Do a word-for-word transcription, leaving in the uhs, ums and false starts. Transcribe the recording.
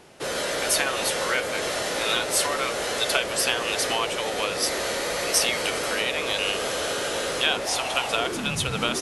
It sounds horrific, and that's sort of the type of sound this module was conceived of creating, and yeah, sometimes accidents are the best.